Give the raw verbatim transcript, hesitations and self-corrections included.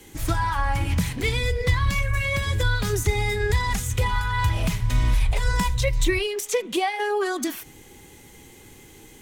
Fly, midnight rhythms in the sky. Electric dreams together will defy.